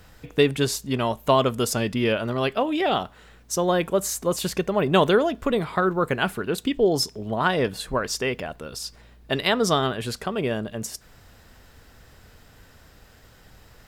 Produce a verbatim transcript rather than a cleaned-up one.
They've just, you know, thought of this idea and they were like, oh yeah, so like let's let's just get the money. No, they're like putting hard work and effort. There's people's lives who are at stake at this, and Amazon is just coming in and